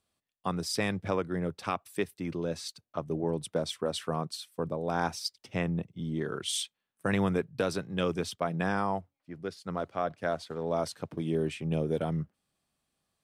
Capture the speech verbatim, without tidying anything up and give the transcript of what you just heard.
on the San Pellegrino top fifty list of the world's best restaurants for the last ten years. For anyone that doesn't know this by now, if you've listened to my podcast over the last couple of years, you know that I'm